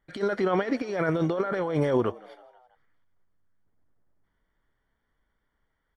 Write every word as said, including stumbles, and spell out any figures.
aquí en Latinoamérica y ganando en dólares o en euros.